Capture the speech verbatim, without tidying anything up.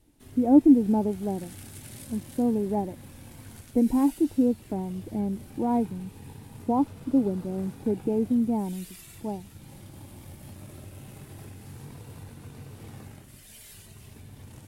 He opened his mother's letter and slowly read it, then passed it to his friend and, rising, walked to the window and stood gazing down into the square.